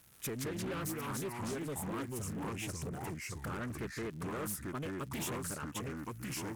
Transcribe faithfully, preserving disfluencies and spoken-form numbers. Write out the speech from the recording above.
ચેન્નઈની આ સ્થાનિક બિયરનો સ્વાદ સાંભળી શકતો નથી કારણ કે તે દસ અને અતિશય ખરાબ છે.